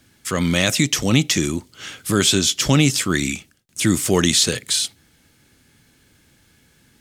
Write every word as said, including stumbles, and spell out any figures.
from Matthew twenty-two, verses twenty-three through forty-six.